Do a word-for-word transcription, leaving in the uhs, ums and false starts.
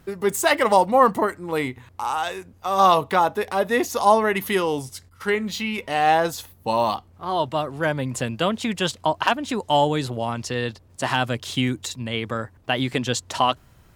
But second of all, more importantly, uh, oh god, th- uh, this already feels cringy as fuck. Oh, but Remington, don't you just, haven't you always wanted to have a cute neighbor that you can just talk